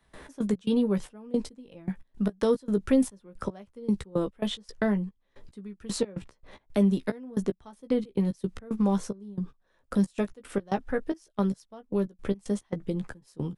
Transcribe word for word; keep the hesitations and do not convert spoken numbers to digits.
of the genie were thrown into the air, but those of the princess were collected into a precious urn to be preserved, and the urn was deposited in a superb mausoleum constructed for that purpose on the spot where the princess had been consumed.